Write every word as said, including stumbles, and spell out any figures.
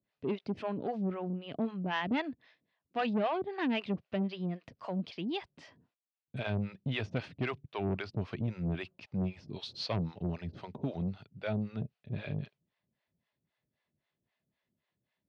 utifrån oron i omvärlden. Vad gör den här gruppen rent konkret? En I S F-grupp då, det står för inriktnings- och samordningsfunktion. Den, eh,